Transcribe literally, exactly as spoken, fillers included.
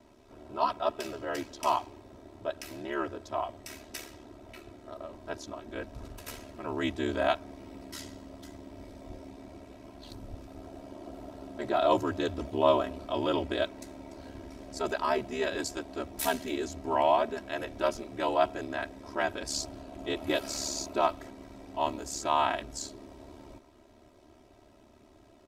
Not up in the very top, but near the top. Uh-oh, that's not good. I'm going to redo that. I think I overdid the blowing a little bit. So the idea is that the puntee is broad and it doesn't go up in that crevice. It gets stuck on the sides.